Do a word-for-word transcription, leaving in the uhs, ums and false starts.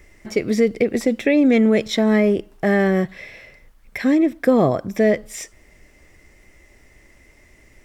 It was a it was a dream in which I uh, kind of got that